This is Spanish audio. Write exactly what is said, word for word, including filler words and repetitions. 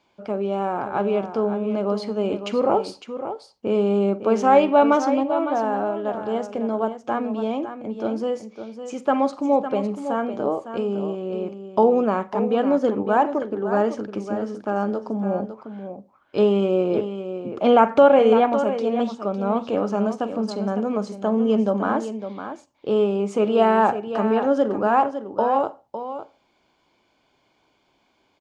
que había abierto un negocio de churros. Eh, pues ahí va más o menos, la, la realidad es que no va tan bien, entonces sí estamos como pensando, eh, o una, cambiarnos de lugar, porque el lugar es el que sí nos está dando como... Eh, en la torre, diríamos aquí en México, ¿no? Que, o sea, no está funcionando, nos está hundiendo más. Eh, sería cambiarnos de lugar o